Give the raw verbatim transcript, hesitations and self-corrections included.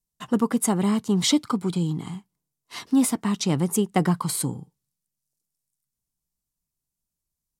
Lebo keď sa vrátim, všetko bude iné. Mne sa páčia veci tak, ako sú.